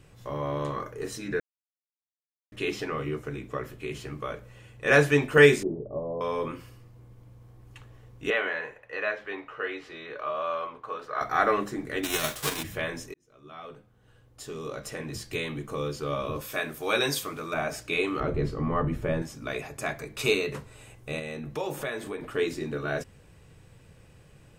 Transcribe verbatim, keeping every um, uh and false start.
Uh, it's either qualification or youth league qualification, but it has been crazy. Um, yeah, man, it has been crazy um, because I, I don't think any uh, twenty fans is allowed to attend this game because of uh, fan violence from the last game. I guess Amarby fans like attack a kid, and both fans went crazy in the last.